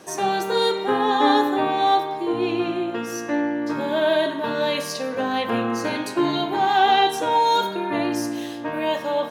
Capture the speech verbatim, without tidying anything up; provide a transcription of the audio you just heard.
Says the path of peace, turn my strivings into words of grace, breath of